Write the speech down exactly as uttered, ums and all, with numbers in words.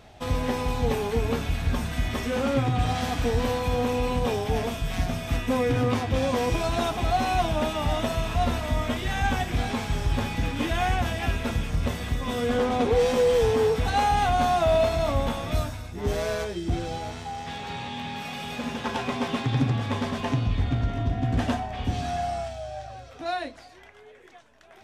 Thanks.